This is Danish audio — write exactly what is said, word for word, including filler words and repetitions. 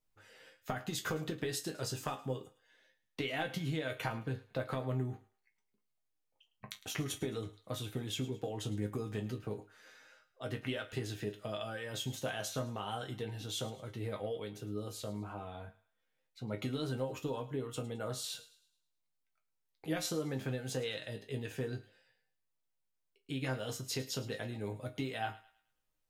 faktisk kun det bedste at se frem mod. Det er de her kampe, der kommer nu. Slutspillet, og så selvfølgelig Super Bowl, som vi har gået og ventet på. Og det bliver pissefedt, og, og jeg synes, der er så meget i den her sæson og det her år indtil videre, som har, som har givet os enormt store oplevelser, men også, jeg sidder med en fornemmelse af, at N F L ikke har været så tæt, som det er lige nu, og det er